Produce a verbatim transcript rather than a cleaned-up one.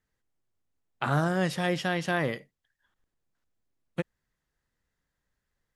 อ่าใช่ใช่ใช่